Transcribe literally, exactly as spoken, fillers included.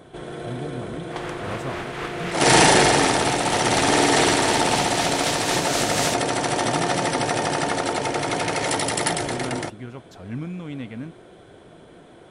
공공만이 알아서 비교적 젊은 노인에게는